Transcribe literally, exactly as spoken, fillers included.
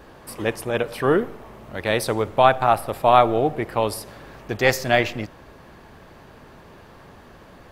Let's let it through. Okay, so we've bypassed the firewall because the destination is